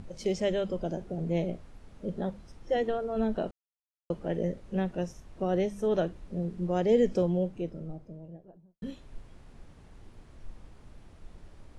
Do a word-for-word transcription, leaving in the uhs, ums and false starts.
駐車場とかだったんで、なんか駐車場のなんか、とかで、なんかバレそうだ、バレると思うけどなと思いながら。